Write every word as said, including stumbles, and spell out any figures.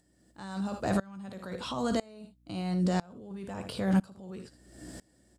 Um, hope everyone had a great holiday, and uh, we'll be back here in a couple weeks.